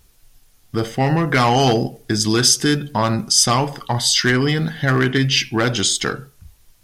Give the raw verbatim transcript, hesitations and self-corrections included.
The former gaol is listed on South Australian Heritage Register.